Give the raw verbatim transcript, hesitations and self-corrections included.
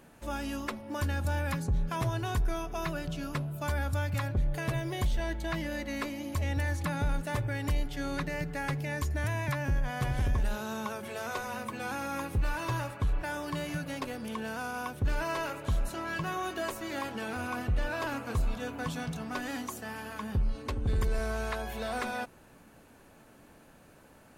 For you, my never rest. I wanna grow old with you forever, girl. Can let me show to you the endless love that burning through the darkest night. Love, love, love, love. Now only you can give me love, love. So I don't want to see another, cause you the passion to my inside. Love, love.